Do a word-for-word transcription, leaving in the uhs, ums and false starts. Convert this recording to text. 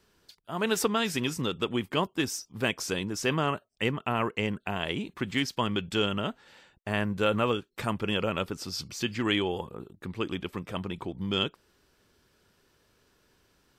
I mean, it's amazing, isn't it, that we've got this vaccine, this M R N A, produced by Moderna and another company, I don't know if it's a subsidiary or a completely different company called Merck.